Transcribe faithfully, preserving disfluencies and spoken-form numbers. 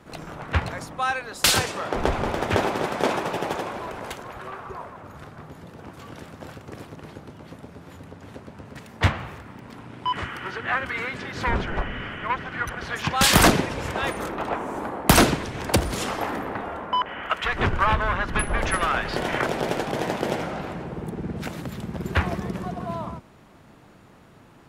I spotted a sniper. There's an enemy AT soldier north of your position. Spotted an enemy sniper. Objective Bravo has been neutralized.